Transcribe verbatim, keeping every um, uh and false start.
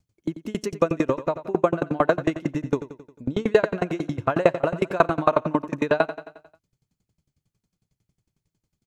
ಇತ್ತೀಚೆಗೆ ಬಂದಿರೋ ಕಪ್ಪು ಬಣ್ಣದ ಮಾಡೆಲ್ ಬೇಕಿದ್ದು. ನೀವ್ಯಾಕೆ ನಂಗೆ ಈ ಹಳೆ ಹಳದಿ ಕಾರ್ನ ಮಾರಕ್ ನೋಡ್ತಿದ್ದೀರಾ?